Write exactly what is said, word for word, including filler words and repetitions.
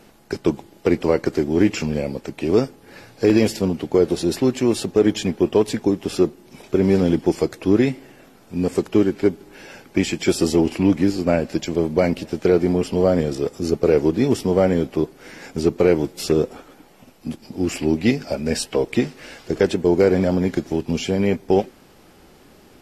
като при това категорично няма такива. Единственото, което се е случило, са парични потоци, които са преминали по фактури. На фактурите пише, че са за услуги. Знаете, че в банките трябва да има основания за, за преводи. Основанието за превод са услуги, а не стоки. Така че България няма никакво отношение по